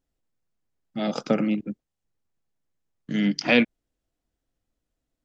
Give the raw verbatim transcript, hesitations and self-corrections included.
اختار مين؟ امم حلو.